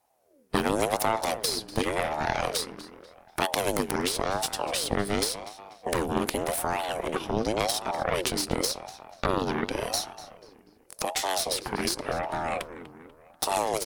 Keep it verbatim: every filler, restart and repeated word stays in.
Maybe with our lips, leading our eyes, by giving a yourself to our service, by walking before you in holiness and righteousness all our days. Through Jesus Christ our Lord. To hell with